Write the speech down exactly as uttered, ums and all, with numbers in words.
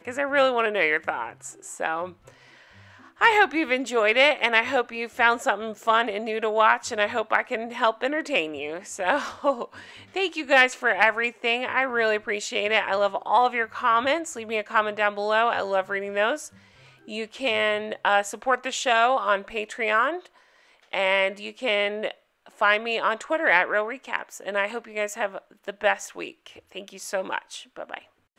because I really want to know your thoughts. So I hope you've enjoyed it, and I hope you found something fun and new to watch, and I hope I can help entertain you. So thank you guys for everything. I really appreciate it. I love all of your comments. Leave me a comment down below. I love reading those. You can uh, support the show on Patreon, and you can find me on Twitter at Real Recaps. And I hope you guys have the best week. Thank you so much. Bye-bye.